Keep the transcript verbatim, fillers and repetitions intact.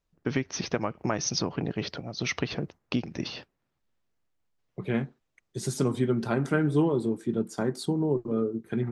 bewegt sich der Markt meistens auch in die Richtung, also sprich halt gegen dich. Okay. Ist das dann auf jedem Timeframe so, also auf jeder Zeitzone, oder kann ich mir